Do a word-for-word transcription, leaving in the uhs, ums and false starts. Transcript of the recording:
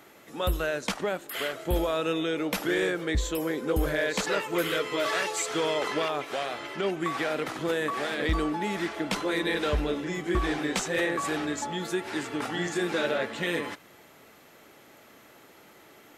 My last breath, pour out a little beer, make sure ain't no hash left whenever X guard. Why? No, we got a plan, ain't no need to complain, and I'ma leave it in his hands, and this music is the reason that I can.